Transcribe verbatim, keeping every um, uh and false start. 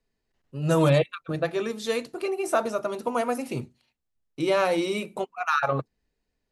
Não é exatamente daquele jeito, porque ninguém sabe exatamente como é, mas enfim. E aí compararam.